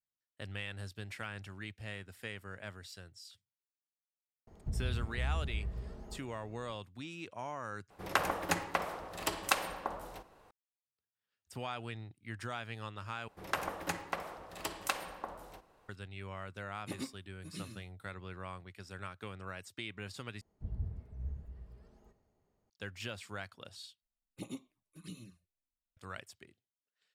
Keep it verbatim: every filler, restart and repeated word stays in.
and man has been trying to repay the favor ever since. So there's a reality to our world. We are... It's why when you're driving on the highway than you are, they're obviously doing something incredibly wrong because they're not going the right speed. But if somebody's... They're just reckless. The right speed.